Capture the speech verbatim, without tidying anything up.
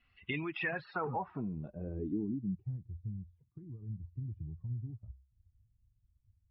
in which, as so often, uh, your leading character seems pretty well indistinguishable from his author.